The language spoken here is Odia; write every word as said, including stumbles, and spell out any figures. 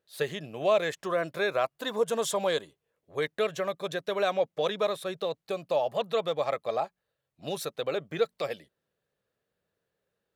ସେହି ନୂଆ ରେଷ୍ଟୁରାଣ୍ଟରେ ରାତ୍ରିଭୋଜନ ସମୟରେ ୱେଟର ଜଣକ ଯେତେବେଳେ ଆମ ପରିବାର ସହିତ ଅତ୍ୟନ୍ତ ଅଭଦ୍ର ବ୍ୟବହାର କଲା, ମୁଁ ସେତେବେଳେ ବିରକ୍ତ ହେଲି।